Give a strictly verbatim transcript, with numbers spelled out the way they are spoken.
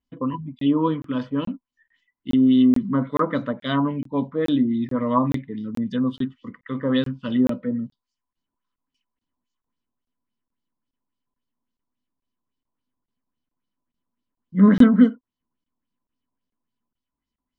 económica y hubo inflación. Y me acuerdo que atacaron un Coppel y se robaron de que los Nintendo Switch, porque creo que habían salido apenas.